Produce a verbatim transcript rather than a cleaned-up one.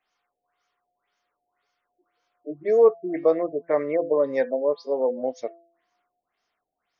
Идиот ебанутый, там не было ни одного слова мусор.